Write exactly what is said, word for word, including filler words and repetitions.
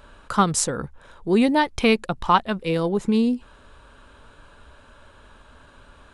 Come, sir, will you not take a pot of ale with me?